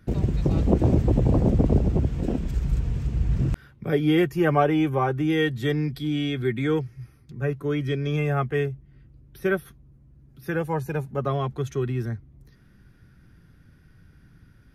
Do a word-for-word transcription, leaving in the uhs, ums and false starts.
भाई ये थी हमारी वादी जिन की वीडियो। भाई कोई जिन नहीं है यहाँ पे, सिर्फ सिर्फ और सिर्फ बताऊँ आपको स्टोरीज हैं।